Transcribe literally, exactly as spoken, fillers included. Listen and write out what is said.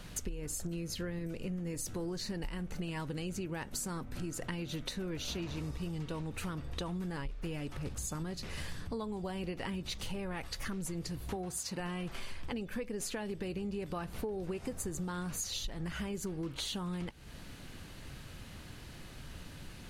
S B S Newsroom. In this bulletin, Anthony Albanese wraps up his Asia tour as Xi Jinping and Donald Trump dominate the APEC summit. A long-awaited Aged Care Act comes into force today. And in cricket, Australia beat India by four wickets as Marsh and Hazlewood shine.